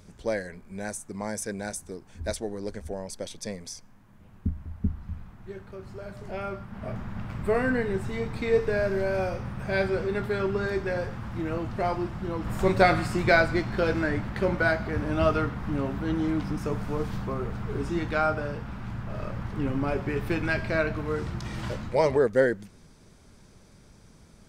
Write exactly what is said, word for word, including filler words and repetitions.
player, and that's the mindset, and that's the that's what we're looking for on special teams. Yeah, Coach Lashley. Uh, uh, Vernon, is he a kid that uh, has an N F L leg that, you know, probably, you know, sometimes you see guys get cut and they come back in, in other, you know, venues and so forth, or is he a guy that, uh, you know, might be fit in that category? One, we're very